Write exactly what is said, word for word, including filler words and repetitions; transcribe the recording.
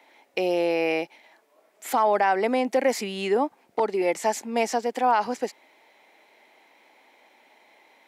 eh, favorablemente recibido por diversas mesas de trabajo, pues,